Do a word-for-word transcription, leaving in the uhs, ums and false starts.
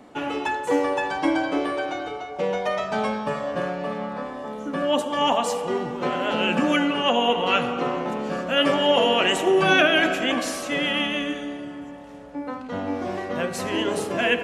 Since